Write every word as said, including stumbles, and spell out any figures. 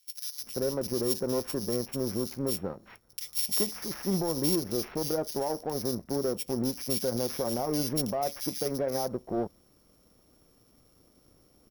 extrema-direita no Ocidente nos últimos anos. O que isso simboliza sobre a atual conjuntura política internacional e os embates que têm ganhado corpo?